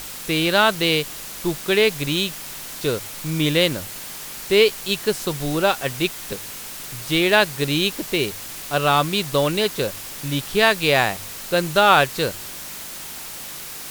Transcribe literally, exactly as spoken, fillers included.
तेरां दे टुकड़े ग्रीक च मिले न ते इक सबूरा एडिक्ट, जेह्‌ड़ा ग्रीक ते अरामी दौनें च लिखेआ गेआ ऐ, कंधार च